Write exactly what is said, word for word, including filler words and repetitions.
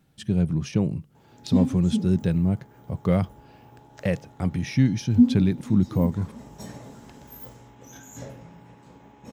revolution, som har fundet sted i Danmark, og gør, at ambitiøse, talentfulde kokke